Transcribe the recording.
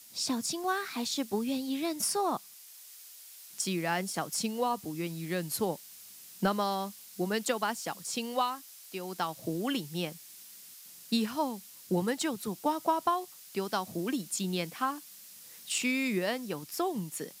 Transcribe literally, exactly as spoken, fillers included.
小青蛙还是不愿意认错。既然小青蛙不愿意认错，那么我们就把小青蛙丢到湖里面。以后我们就做呱呱包丢到湖里纪念它。屈原有粽子，